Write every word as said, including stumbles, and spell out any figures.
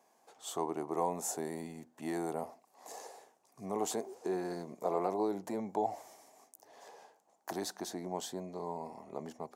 sobre bronce y piedra. No lo sé, eh, a lo largo del tiempo, ¿crees que seguimos siendo la misma persona?